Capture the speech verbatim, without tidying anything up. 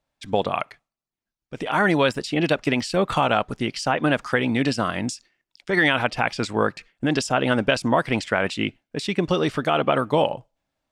bulldog. But the irony was that she ended up getting so caught up with the excitement of creating new designs, figuring out how taxes worked, and then deciding on the best marketing strategy that she completely forgot about her goal.